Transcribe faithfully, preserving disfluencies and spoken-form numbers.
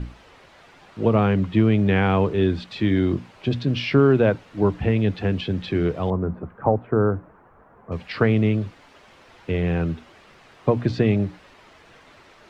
what I'm doing now is to just ensure that we're paying attention to elements of culture, of training, and focusing